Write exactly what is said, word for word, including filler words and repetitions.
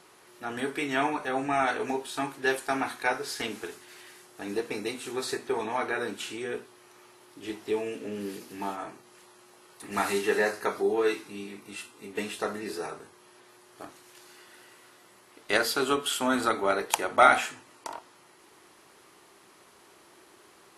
Na minha opinião, é uma, é uma opção que deve estar marcada sempre. Independente de você ter ou não a garantia de ter um, um, uma, uma rede elétrica boa e, e bem estabilizada. Tá? Essas opções agora aqui abaixo